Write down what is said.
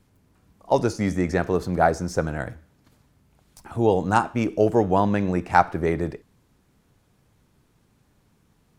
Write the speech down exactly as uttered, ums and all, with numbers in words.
I'll just use the example of some guys in seminary who will not be overwhelmingly captivated